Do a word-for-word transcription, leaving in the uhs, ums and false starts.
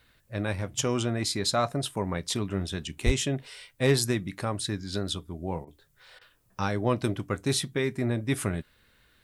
and I have chosen A C S Athens for my children's education as they become citizens of the world. I want them to participate in a different